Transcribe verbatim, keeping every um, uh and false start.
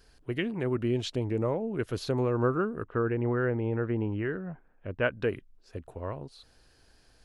Again, it would be interesting to know if a similar murder occurred anywhere in the intervening year at that date, said Quarles.